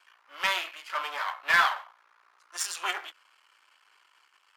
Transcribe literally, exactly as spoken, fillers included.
may be coming out. Now, this is weird.